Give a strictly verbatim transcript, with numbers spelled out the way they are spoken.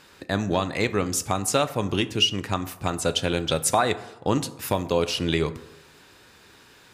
M eins Abrams Panzer vom britischen Kampfpanzer Challenger zwei und vom deutschen Leopard